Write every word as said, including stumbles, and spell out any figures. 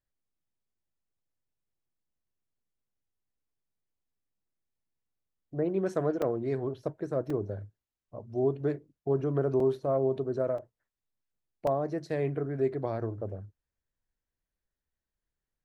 नहीं नहीं, मैं समझ रहा हूँ, ये हो सबके साथ ही होता है। अब वो तो बे- वो जो मेरा दोस्त था वो तो बेचारा पांच या छह इंटरव्यू दे के बाहर होता था।